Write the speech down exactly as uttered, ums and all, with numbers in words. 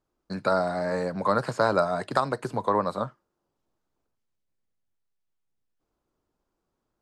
انت مكوناتها سهله، اكيد عندك كيس مكرونه صح؟